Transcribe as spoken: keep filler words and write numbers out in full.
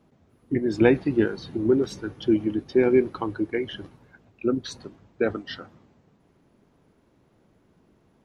In his later years he ministered to a Unitarian congregation at Lympstone, Devonshire.